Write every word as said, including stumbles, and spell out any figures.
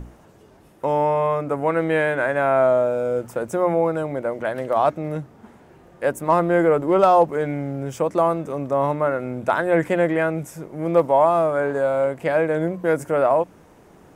Und da wohnen wir in einer Zwei-Zimmer-Wohnung mit einem kleinen Garten. Jetzt machen wir gerade Urlaub in Schottland und da haben wir einen Daniel kennengelernt. Wunderbar, weil der Kerl, der nimmt mir jetzt gerade auf.